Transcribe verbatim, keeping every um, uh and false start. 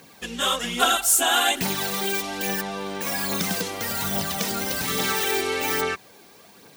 And on the upside.